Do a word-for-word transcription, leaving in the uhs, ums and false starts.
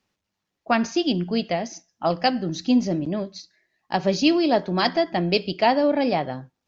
Quan siguin cuites, al cap d'uns quinze minuts, afegiu-hi la tomata també picada o ratllada.